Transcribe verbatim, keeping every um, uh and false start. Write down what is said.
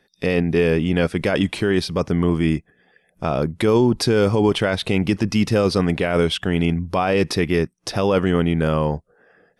And, uh, you know, if it got you curious about the movie, uh, go to Hobo Trash Can, get the details on the Gather screening, buy a ticket, tell everyone you know.